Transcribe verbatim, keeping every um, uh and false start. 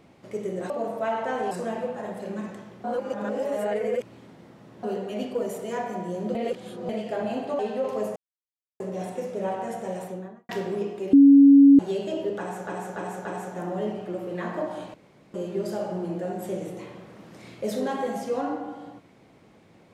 que tendrás por falta de horario para enfermarte. Cuando el médico esté atendiendo el medicamento, ello pues tendrás que esperarte hasta la semana que, que llegue el paracetamol, el diclofenaco, que ellos argumentan se les da. Es una atención